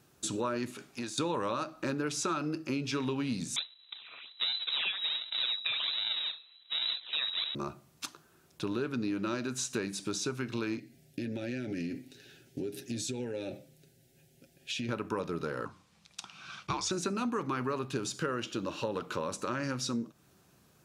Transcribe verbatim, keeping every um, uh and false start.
his wife Izora, and their son Angel Luis. To live in the United States, specifically in Miami, with Izora. She had a brother there. Since a number of my relatives perished in the Holocaust, I have some